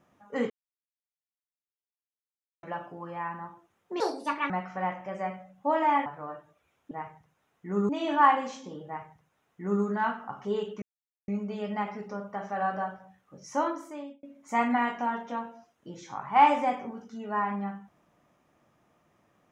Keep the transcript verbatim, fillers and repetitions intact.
ő lakójának. Még csak megfeledkezett, hol elról lett. Lulu néha el is tévedt. Lulunak, a kék tündérnek jutott a feladat, hogy szomszéd szemmel tartja, és ha a helyzet úgy kívánja,